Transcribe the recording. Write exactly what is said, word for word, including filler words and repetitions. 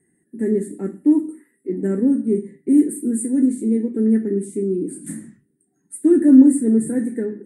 Конечно, отток и дороги. И на сегодняшний день вот у меня помещение есть. Столько мыслей мы с Радиком